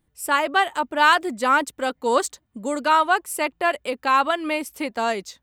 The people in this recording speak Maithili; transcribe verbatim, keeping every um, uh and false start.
साइबर अपराध जाँच प्रकोष्ठ गुड़गाँवक सेक्टर एकाबन मे स्थित अछि।